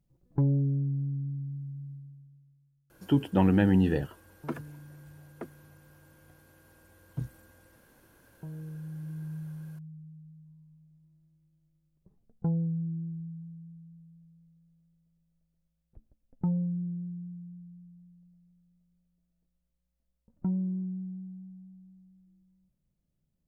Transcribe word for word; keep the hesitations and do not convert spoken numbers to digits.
Toutes dans le même univers.